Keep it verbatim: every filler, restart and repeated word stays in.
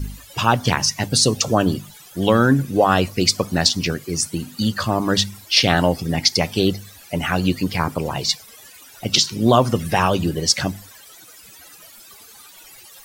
Podcast, episode twenty. Learn why Facebook Messenger is the e-commerce channel for the next decade and how you can capitalize. I just love the value that has come